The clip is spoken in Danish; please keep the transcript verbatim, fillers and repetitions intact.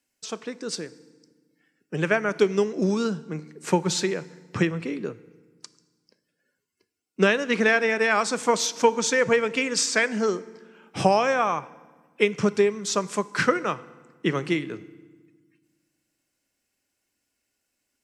forpligtet til. Men lad være med at dømme nogen ude, men fokusere på evangeliet. Noget andet, vi kan lære det her, det er også at fokusere på evangeliets sandhed højere end på dem, som forkynder evangeliet.